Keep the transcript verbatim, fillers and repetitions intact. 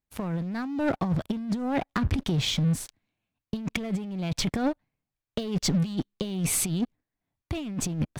for a number of indoor applications, including electrical, H V A C, painting,